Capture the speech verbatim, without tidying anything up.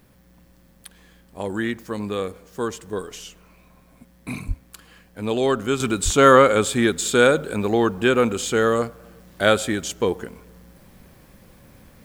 I'll read from the first verse. And the Lord visited Sarah as he had said, and the Lord did unto Sarah as he had spoken.